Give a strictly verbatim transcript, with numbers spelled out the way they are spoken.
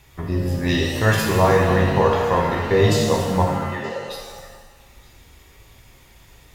This is the first live report from the base of Mount Everest.